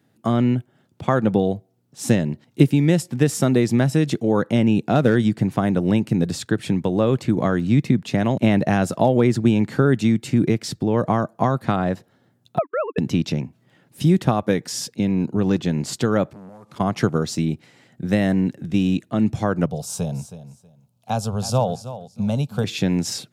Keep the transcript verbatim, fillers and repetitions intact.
unpardonable sin. If you missed this Sunday's message or any other, you can find a link in the description below to our YouTube channel. And as always, we encourage you to explore our archive of relevant teaching. Few topics in religion stir up more controversy than the unpardonable sin. As a result, many Christians